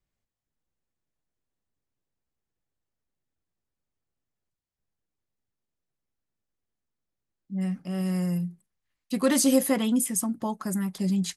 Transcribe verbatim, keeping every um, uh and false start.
É, é, figuras de referência são poucas, né, que a gente